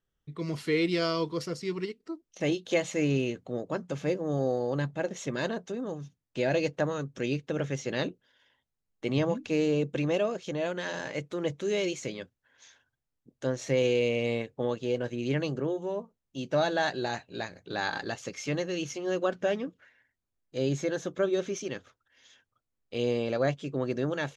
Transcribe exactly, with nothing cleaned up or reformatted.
como feria o cosas así de proyectos. Sabéis que hace como, ¿cuánto fue? Como unas par de semanas tuvimos, que ahora que estamos en proyecto profesional, teníamos Ujú. que primero generar una, esto, un estudio de diseño. Entonces, como que nos dividieron en grupos y todas la- la- la- la- las secciones de diseño de cuarto año eh, hicieron sus propias oficinas. Eh, la verdad es que como que tuvimos una,